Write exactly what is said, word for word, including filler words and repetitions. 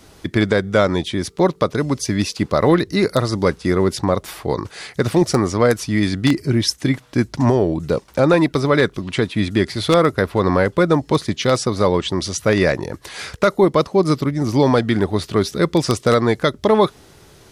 И передать данные через порт потребуется ввести пароль и разблокировать смартфон. Эта функция называется ю эс би Restricted Mode. Она не позволяет подключать ю эс би-аксессуары к айфонам и айпэдам после часа в залоченном состоянии. Такой подход затруднит взлом мобильных устройств Apple со стороны как правоохранительных,